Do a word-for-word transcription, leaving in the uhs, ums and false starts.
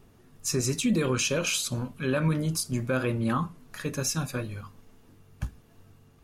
Ses études et recherches sont l'ammonite du Barrémien, Crétacé inférieur.